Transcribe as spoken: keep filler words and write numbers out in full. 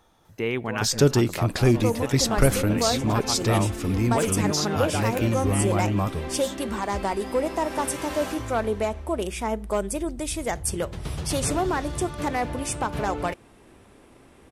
We're the study concluded that this preference might stem from the influence of leggy runway models. সে একটি ভাড়া গাড়ি করে তার কাছে থাকা একটি ট্রলি ব্যাগ করে সাহেবগঞ্জের উদ্দেশ্যে যাচ্ছিল। সেই সময় মানিকচক থানার পুলিশ পাকড়াও করে।